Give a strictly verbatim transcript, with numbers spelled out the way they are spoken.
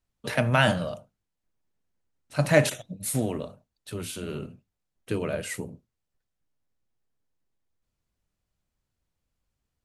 太慢了，它太重复了，就是对我来说。